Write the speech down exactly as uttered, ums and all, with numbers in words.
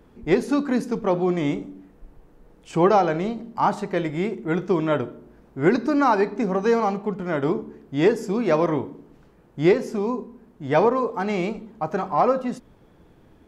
యేసుక్రీస్తు ప్రభువుని చూడాలని ఆశ కలిగి వెళుతూ ఉన్నాడు. వెళుతున్న ఆ వ్యక్తి హృదయం అనుకుంటున్నాడు, యేసు ఎవరు యేసు ఎవరు అని అతను ఆలోచిస్తూ